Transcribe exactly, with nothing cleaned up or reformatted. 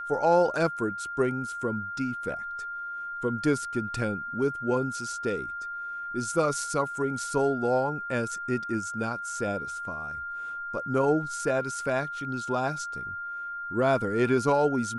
For all effort springs from defect, from discontent with one's estate, is thus suffering so long as it is not satisfied. But no satisfaction is lasting. Rather, it is always